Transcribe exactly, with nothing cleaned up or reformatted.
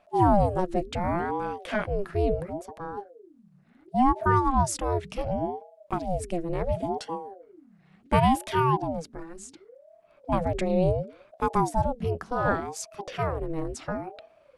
You only love Victor and the cat and cream principle. Your poor little starved kitten that he's given everything to, that he's carried in his breast, never dreaming that those little pink claws could tear at a man's heart.